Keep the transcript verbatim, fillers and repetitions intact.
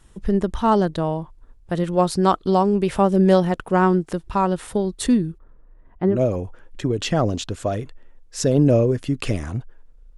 opened the parlor door, but it was not long before the mill had ground the parlor full too. And no to a challenge to fight. Say no if you can.